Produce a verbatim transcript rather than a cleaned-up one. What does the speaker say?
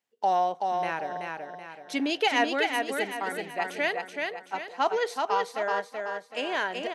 all, all matter. matter. Jamaica, Jamaica Edwards, Edwards is an Army veteran, veteran, a published, published author, author, and, and